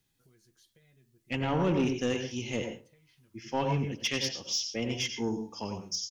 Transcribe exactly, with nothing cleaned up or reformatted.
An hour later he had before him a chest of Spanish gold coins.